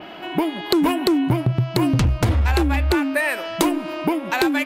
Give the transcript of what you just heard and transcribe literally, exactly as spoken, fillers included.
Boom, boom, boom, boom. Ela vai batendo. Boom, boom. Ela vai